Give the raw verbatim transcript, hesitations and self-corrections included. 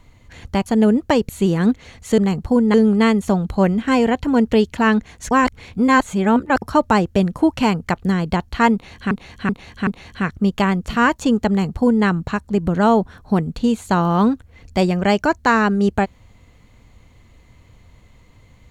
แต่สนุนไปเสียงซึ่งแหล่งผู้นำนั่นส่งผลให้รัฐมนตรีคลังสวัสดิ์นาซิรอมเราเข้าไปเป็นคู่แข่งกับนายดัตตันหากหากหากหากมีการท้าชิงตำแหน่งผู้นำพรรคลิเบอรัลหนที่สองแต่อย่างไรก็ตามมี